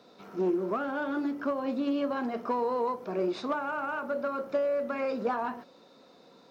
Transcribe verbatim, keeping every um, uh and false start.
Іванко, Іванко, прийшла б до тебе я.